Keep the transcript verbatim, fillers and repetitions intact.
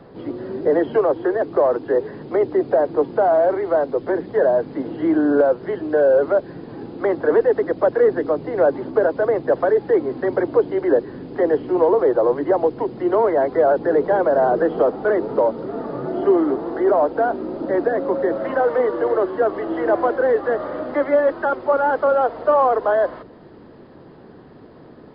e nessuno se ne accorge, mentre intanto sta arrivando per schierarsi Gilles Villeneuve, mentre vedete che Patrese continua disperatamente a fare i segni, sembra impossibile che nessuno lo veda, lo vediamo tutti noi, anche alla telecamera adesso a stretto sul pilota, ed ecco che finalmente uno si avvicina a Patrese che viene tamponato da Storm. Eh.